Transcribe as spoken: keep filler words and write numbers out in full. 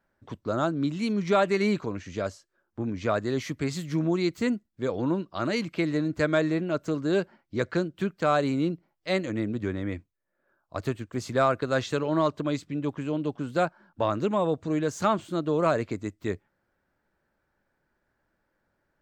kutlanan milli mücadeleyi konuşacağız. Bu mücadele şüphesiz Cumhuriyet'in ve onun ana ilkelerinin temellerinin atıldığı yakın Türk tarihinin en önemli dönemi. Atatürk ve silah arkadaşları on altı Mayıs bin dokuz yüz on dokuz'da Bandırma vapuruyla Samsun'a doğru hareket etti.